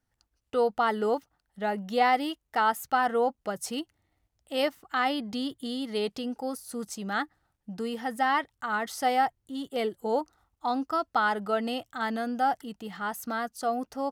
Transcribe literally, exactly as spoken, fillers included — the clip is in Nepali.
टोपालोभ र ग्यारी कास्पारोभपछि, एफआइडिई रेटिङको सूचीमा दुई हजार आठ सय इएलओ अङ्क पार गर्ने आनन्द इतिहासमा चौथो